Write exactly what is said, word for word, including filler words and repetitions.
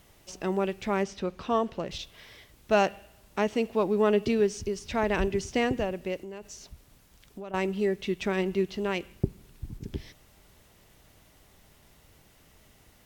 and what it tries to accomplish. But I think what we want to do is, is try to understand that a bit, and that's what I'm here to try and do tonight.